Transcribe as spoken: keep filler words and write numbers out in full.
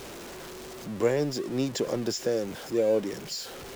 Brands need to understand their audience.